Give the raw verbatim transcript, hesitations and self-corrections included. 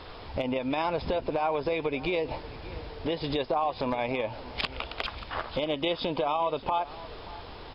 and the amount of stuff that I was able to get, this is just awesome right here. In addition to all the pot